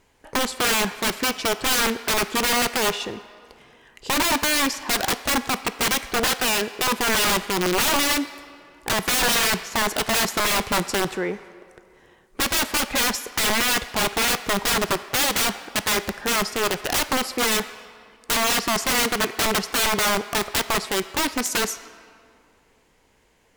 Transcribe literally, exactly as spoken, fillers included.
was for, for future time and a given location. Human beings have attempted to predict the weather informally for millennia, and finally since at least the nineteenth century. Weather forecasts are made by collecting quantitative data about the current state of the atmosphere and using scientific understanding of atmospheric processes